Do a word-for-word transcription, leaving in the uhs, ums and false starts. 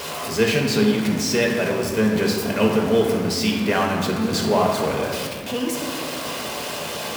position, so you can sit, but it was then just an open hole from the seat down into the squats with it. Can you